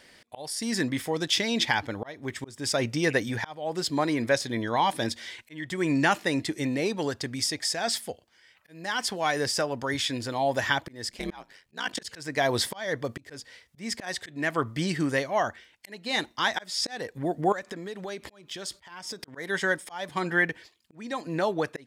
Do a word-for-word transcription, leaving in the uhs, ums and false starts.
all season before the change happened, right? Which was this idea that you have all this money invested in your offense and you're doing nothing to enable it to be successful. And that's why the celebrations and all the happiness came out, not just because the guy was fired, but because these guys could never be who they are. And again, I, I've said it, we're, we're at the midway point, just past it. The Raiders are at five hundred. We don't know what they